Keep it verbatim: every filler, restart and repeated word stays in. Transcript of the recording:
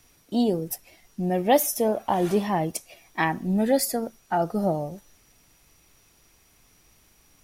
yields myristylaldehyde and myristyl alcohol.